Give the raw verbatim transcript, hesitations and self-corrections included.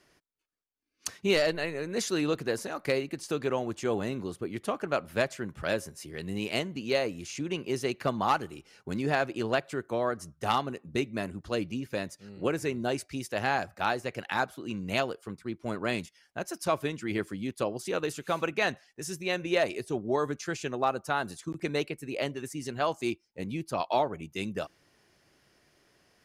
Yeah, and, and initially you look at that and say, okay, you could still get on with Joe Ingles, but you're talking about veteran presence here. And in the N B A, shooting is a commodity. When you have electric guards, dominant big men who play defense, mm. what is a nice piece to have? Guys that can absolutely nail it from three-point range. That's a tough injury here for Utah. We'll see how they succumb. But again, this is the N B A. It's a war of attrition a lot of times. It's who can make it to the end of the season healthy, and Utah already dinged up.